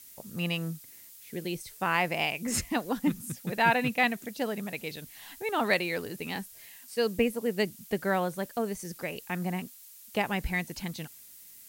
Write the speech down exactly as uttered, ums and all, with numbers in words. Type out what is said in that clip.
meaning she released five eggs at once without any kind of fertility medication. I mean, already you're losing us. So basically the, the girl is like, oh, this is great. I'm going to get my parents' attention.